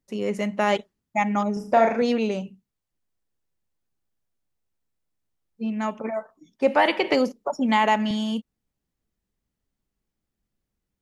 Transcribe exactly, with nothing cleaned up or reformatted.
así de sentada y ya no, está horrible. Sí, no, pero qué padre que te guste cocinar. A mí